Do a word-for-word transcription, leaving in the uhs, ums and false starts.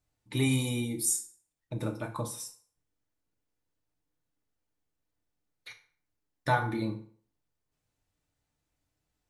clips, entre otras cosas. También.